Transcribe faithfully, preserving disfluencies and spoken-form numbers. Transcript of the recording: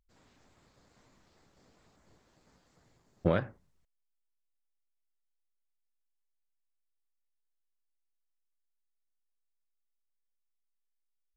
Ouais.